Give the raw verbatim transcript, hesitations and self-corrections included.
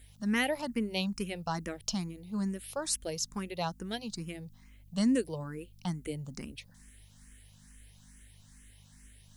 The matter had been named to him by D'Artagnan, who in the first place pointed out the money to him, then the glory, and then the danger.